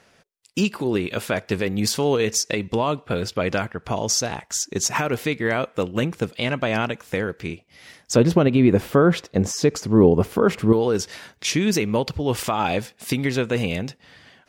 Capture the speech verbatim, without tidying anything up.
Equally effective and useful, it's a blog post by Doctor Paul Sachs. It's how to figure out the length of antibiotic therapy. So I just want to give you the first and sixth rule. The first rule is choose a multiple of five fingers of the hand,